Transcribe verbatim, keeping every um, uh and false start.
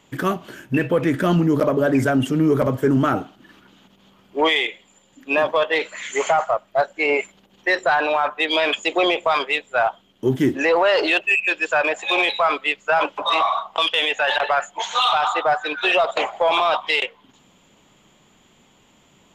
quand n'importe quand moun yo capable regarder des armes sur nous, yo capable faire nous mal. Oui, n'importe yo capable parce que c'est ça nous a vu même c'est première fois me vivre ça. OK. Les ouais, yo toujours dis ça mais c'est première fois me vivre ça, me dit on fait message à passer passer parce que toujours se commenter.